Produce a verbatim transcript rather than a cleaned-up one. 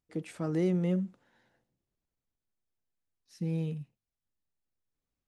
que eu te falei mesmo. Sim.